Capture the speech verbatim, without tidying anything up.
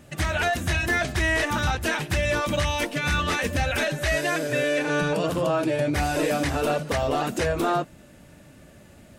واخواني مريم هلا طلعت